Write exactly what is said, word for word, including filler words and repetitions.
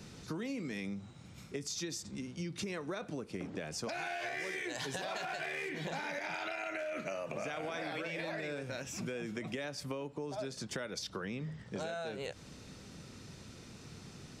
screaming, it's just you can't replicate that. So hey, what, is that, I gotta is that why you bring in the, the the guest vocals just to try to scream? Is that uh, the, yeah.